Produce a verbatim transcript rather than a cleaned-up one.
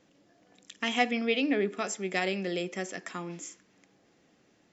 I have been reading the reports regarding the latest accounts